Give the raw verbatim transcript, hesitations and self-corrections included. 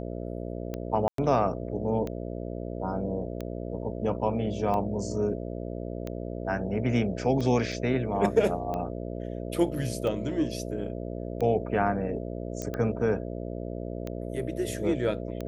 Tamam da bunu yani yapıp yapamayacağımızı yani ne bileyim çok zor iş değil mi abi ya? Çok vicdan değil mi işte? Çok yani sıkıntı. Ya bir de şu Evet. geliyor aklıma.